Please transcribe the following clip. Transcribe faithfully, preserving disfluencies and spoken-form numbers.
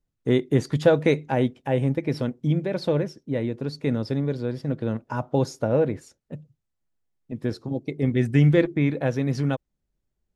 Eh, he escuchado que hay, hay gente que son inversores y hay otros que no son inversores, sino que son apostadores. Entonces, como que en vez de invertir, hacen es una...